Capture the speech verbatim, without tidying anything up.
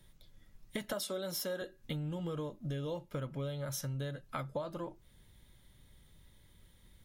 Estas suelen ser en número de dos pero pueden ascender a cuatro.